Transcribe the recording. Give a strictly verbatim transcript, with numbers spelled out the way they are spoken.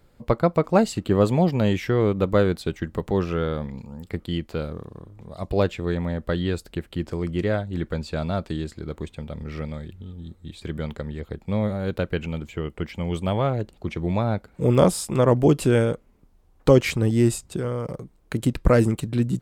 Пока по классике, возможно, еще добавятся чуть попозже какие-то оплачиваемые поездки в какие-то лагеря или пансионаты, если, допустим, там с женой и, и с ребенком ехать. Но это, опять же, надо все точно узнавать, куча бумаг. У нас на работе точно есть э, какие-то праздники для детей.